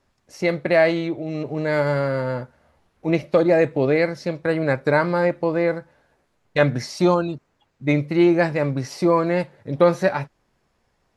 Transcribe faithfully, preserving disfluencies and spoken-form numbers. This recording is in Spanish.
siempre hay un- una, una historia de poder, siempre hay una trama de poder, de ambición, de intrigas, de ambiciones. Entonces,